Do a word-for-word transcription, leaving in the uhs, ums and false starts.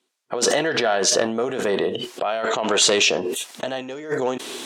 I was energized and motivated by our conversation, and I know you're going to